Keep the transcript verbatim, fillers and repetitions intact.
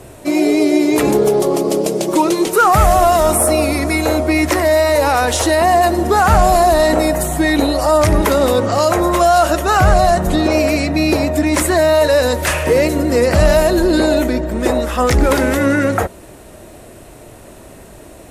كنت قاسي من البداية عشان بعاند في القدر، الله بعتلي ميت رسالة إن قلبك من حجر.